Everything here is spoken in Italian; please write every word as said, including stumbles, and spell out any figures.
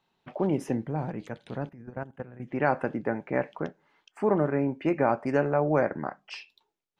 Alcuni esemplari catturati durante la ritirata di Dunkerque furono reimpiegati dalla Wehrmacht.